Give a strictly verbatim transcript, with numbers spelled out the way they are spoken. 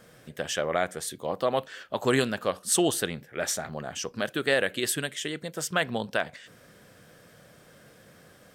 irányításával átvesszük a hatalmat, akkor jönnek a szó szerint leszámolások, mert ők erre készülnek, és egyébként ezt megmondták.